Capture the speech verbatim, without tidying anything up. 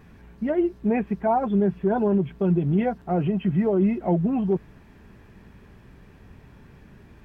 E aí, nesse caso, nesse ano, ano de pandemia, a gente viu aí alguns